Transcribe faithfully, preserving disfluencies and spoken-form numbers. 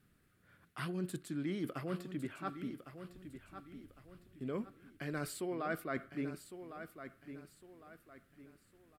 I wanted to leave. I wanted, I wanted to be to happy. Leave. I wanted to be happy. I wanted to you know, and I saw life like being. I saw life like being.